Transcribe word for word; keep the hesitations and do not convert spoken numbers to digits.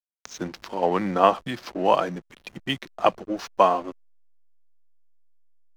Sind Frauen nach wie vor eine beliebig abrufbare